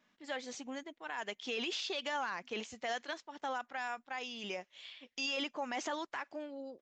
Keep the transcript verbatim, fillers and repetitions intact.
episódio da segunda temporada, que ele chega lá, que ele se teletransporta lá pra, pra ilha, e ele começa a lutar com o,